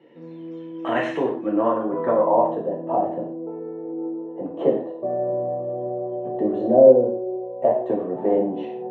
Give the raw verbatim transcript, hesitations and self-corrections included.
I thought Manana would go after that python and kill it, but there was no act of revenge